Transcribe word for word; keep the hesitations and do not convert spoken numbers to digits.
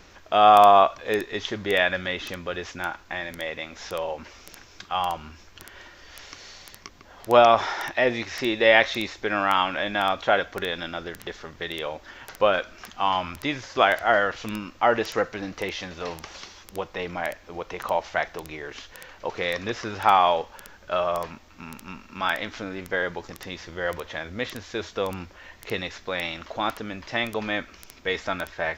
uh, it, it should be animation, but it's not animating. So um, well, as you can see, they actually spin around, and I'll try to put it in another different video. But um, these like are some artist representations of what they might, what they call fractal gears. Okay, and this is how um, my infinitely variable continuously variable transmission system can explain quantum entanglement based on the fact